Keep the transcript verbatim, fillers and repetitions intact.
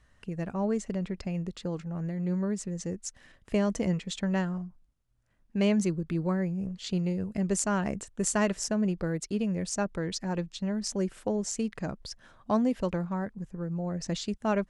that always had entertained the children on their numerous visits failed to interest her now. Mamsie would be worrying, she knew, and besides, the sight of so many birds eating their suppers out of generously full seed cups only filled her heart with remorse as she thought of